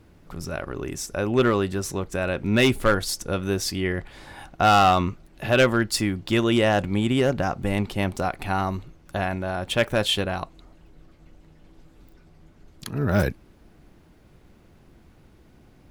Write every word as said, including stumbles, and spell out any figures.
was that released? I literally just looked at it. May first of this year. Um, head over to gilead media dot bandcamp dot com and uh, check that shit out. All right.